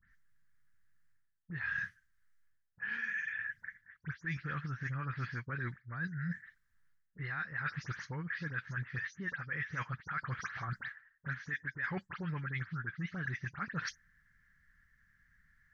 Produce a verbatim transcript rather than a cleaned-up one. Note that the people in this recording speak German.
Ja, das denke ich auch, das ist genau das, was wir beide meinten. Ja, er hat sich das vorgestellt, als manifestiert, aber er ist ja auch ins Parkhaus gefahren. Das ist der, der Hauptgrund, warum man den gefunden hat. Das ist nicht, weil er sich den Parkplatz